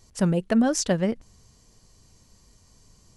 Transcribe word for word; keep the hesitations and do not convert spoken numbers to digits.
So make the most of it.